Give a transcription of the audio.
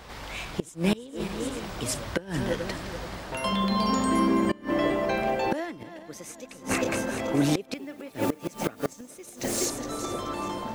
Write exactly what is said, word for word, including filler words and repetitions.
His name is Bernard. Bernard was a stickle stick who lived in the river with his brothers and sisters.